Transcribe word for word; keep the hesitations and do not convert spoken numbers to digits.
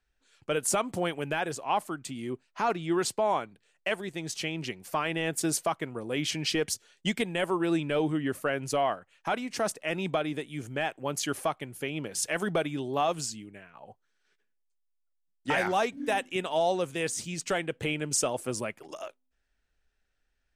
But at some point when that is offered to you, how do you respond? Everything's changing. Finances, fucking relationships. You can never really know who your friends are. How do you trust anybody that you've met once you're fucking famous? Everybody loves you now. Yeah. I like that in all of this, he's trying to paint himself as like, look,